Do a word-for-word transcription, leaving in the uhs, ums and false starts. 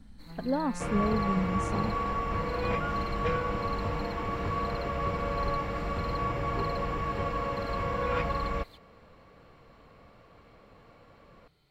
At last the old woman said,